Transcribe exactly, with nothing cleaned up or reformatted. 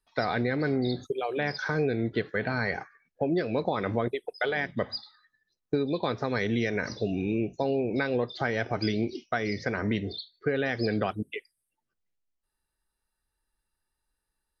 แต่อันเนี้ยมันคือเราแลกค่าเงินเก็บไว้ได้อ่ะผมอย่างเมื่อก่อนอ่ะบางทีผมก็แลกแบบคือเมื่อก่อนสมัยเรียนอ่ะผมต้องนั่งรถไฟ แอร์พอร์ต ลิงก์ ไปสนามบินเพื่อแลกเงินดอทเก็บ